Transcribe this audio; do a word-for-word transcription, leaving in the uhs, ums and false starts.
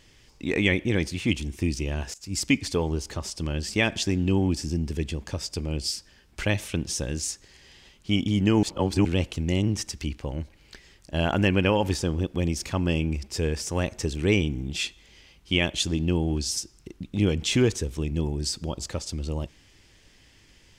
You know, he's a huge enthusiast. He speaks to all his customers. He actually knows his individual customers' preferences. He he knows also recommend to people. Uh, and then when obviously when he's coming to select his range, he actually knows, you know, intuitively knows what his customers are like.